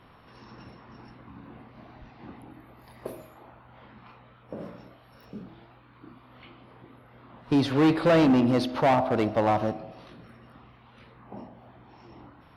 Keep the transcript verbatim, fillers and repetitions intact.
He's reclaiming his property, beloved.